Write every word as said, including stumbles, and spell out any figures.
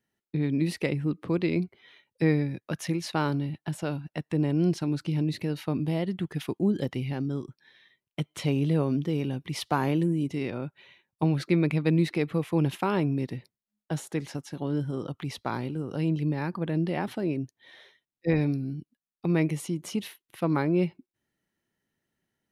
øh, nysgerrighed på det, ikke? Øh, og tilsvarende, altså at den anden så måske har nysgerrighed for, hvad er det du kan få ud af det her med at tale om det, eller blive spejlet i det, og, og måske man kan være nysgerrig på at få en erfaring med det, at stille sig til rådighed og blive spejlet, og egentlig mærke, hvordan det er for en. Øhm, og man kan sige tit for mange